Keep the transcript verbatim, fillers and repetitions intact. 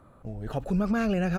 โอ้ยขอบคุณมากๆเลยนะครับ